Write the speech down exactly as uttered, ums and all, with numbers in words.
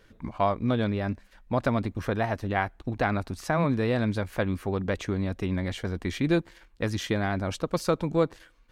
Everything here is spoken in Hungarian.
Ha nagyon ilyen matematikus vagy, lehet, hogy át, utána tudsz számolni, de jellemzően felül fogod becsülni a tényleges vezetési időt. Ez is ilyen általános tapasztalatunk volt.